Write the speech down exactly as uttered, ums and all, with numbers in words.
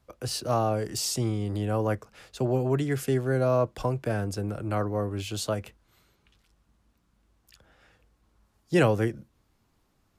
uh scene, you know, like, so what what are your favorite uh punk bands? And Nardwuar was just like, you know, they